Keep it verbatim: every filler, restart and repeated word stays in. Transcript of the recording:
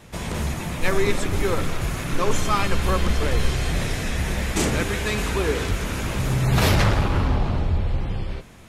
Area secure. No sign of perpetrator. Everything clear.